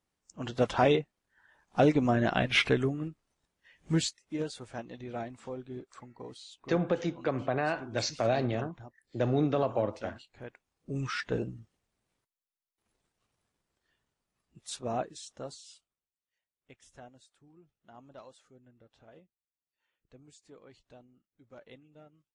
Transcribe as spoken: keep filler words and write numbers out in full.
Unter Datei Allgemeine Einstellungen müsst ihr, sofern ihr die Reihenfolge von Ghost Té un petit campanar d'espadanya damunt de la porta. Umstellen. Und zwar ist das externes Tool, Name der ausführenden Datei. Da müsst ihr euch dann über Ändern